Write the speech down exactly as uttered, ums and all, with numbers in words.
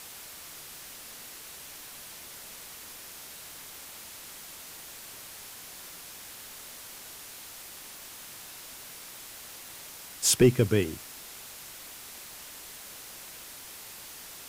Speaker B.